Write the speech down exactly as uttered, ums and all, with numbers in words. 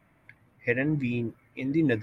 Heerenveen in the Netherlands.